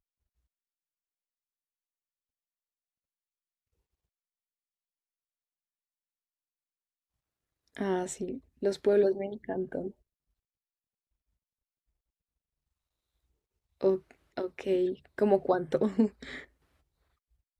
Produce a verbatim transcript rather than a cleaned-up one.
Ah, sí, los pueblos me encantan. O- ok, ¿cómo cuánto?